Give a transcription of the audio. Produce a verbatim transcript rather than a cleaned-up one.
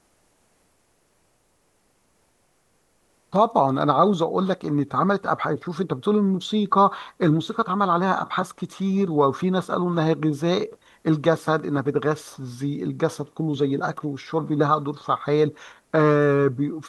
طبعا انا عاوز اقول لك ان اتعملت ابحاث. شوف انت بتقول الموسيقى الموسيقى اتعمل عليها ابحاث كتير، وفي ناس قالوا انها غذاء الجسد، انها بتغذي الجسد كله زي الاكل والشرب، لها دور فعال. آه بي-